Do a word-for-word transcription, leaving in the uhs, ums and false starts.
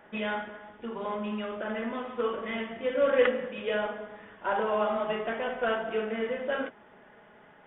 Tuvo un niño tan hermoso, en el cielo relucía, alabamos de esta casa, Dios le salve.